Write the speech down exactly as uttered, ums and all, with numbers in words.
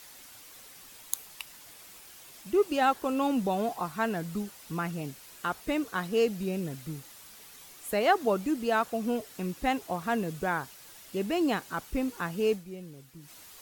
Du biako no mbon oha na du mahen apem ahebien na du. Se yebo du biako ho mpen oha na du a yebenya apem ahebien na du.